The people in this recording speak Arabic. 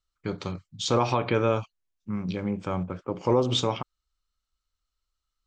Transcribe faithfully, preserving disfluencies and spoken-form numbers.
كده طيب بصراحة كده. مم، جميل فهمتك. طب خلاص بصراحة